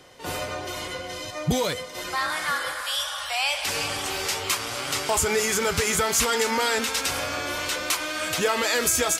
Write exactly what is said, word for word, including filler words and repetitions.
Boy. Hustle knees and the bees, I'm slanging mine. Yeah, I'm an M C, I